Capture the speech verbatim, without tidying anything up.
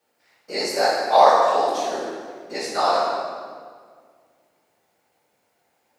is that our culture is not